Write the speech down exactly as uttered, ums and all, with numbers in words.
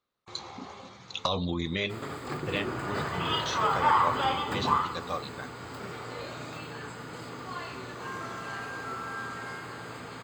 El moviment pren una connotació cada cop més anticatòlica.